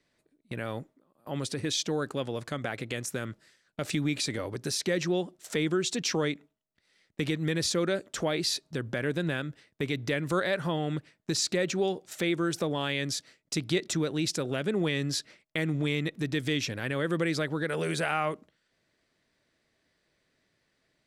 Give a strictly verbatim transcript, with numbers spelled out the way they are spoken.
you know, almost a historic level of comeback against them a few weeks ago. But the schedule favors Detroit. They get Minnesota twice. They're better than them. They get Denver at home. The schedule favors the Lions to get to at least eleven wins and win the division. I know everybody's like, we're going to lose out.